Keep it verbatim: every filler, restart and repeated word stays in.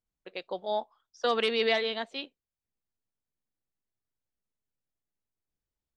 Porque ¿cómo sobrevive alguien así?